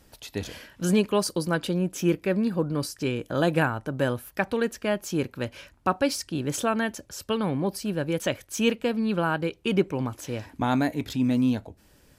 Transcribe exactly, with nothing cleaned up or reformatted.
čtyři. Vzniklo z označení církevní hodnosti. Legát byl v katolické církvi papežský vyslanec s plnou mocí ve věcech církevní vlády i diplomacie. Máme i příjmení jako